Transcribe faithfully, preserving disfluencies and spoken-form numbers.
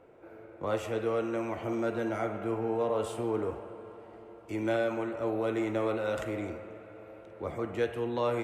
وأشهد أن محمدًا عبده ورسوله إمام الأولين والآخرين وحجة الله